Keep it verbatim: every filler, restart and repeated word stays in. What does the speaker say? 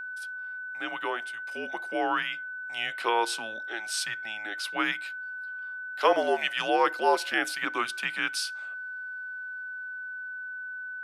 And then we're going to Port Macquarie, Newcastle and Sydney next week. Come along if you like, last chance to get those tickets.